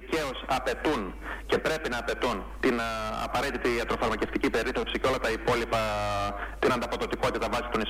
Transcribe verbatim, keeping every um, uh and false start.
δικαίως απαιτούν και πρέπει να απαιτούν την α, απαραίτητη ιατροφαρμακευτική περίθαλψη και όλα τα υπόλοιπα, την ανταποδοτικότητα βάσει των